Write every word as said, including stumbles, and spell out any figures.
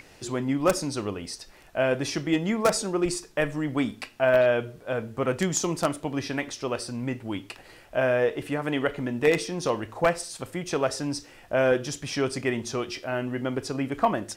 is when new lessons are released. Uh, there should be a new lesson released every week, uh, uh, but I do sometimes publish an extra lesson midweek. Uh, if you have any recommendations or requests for future lessons, uh, just be sure to get in touch and remember to leave a comment.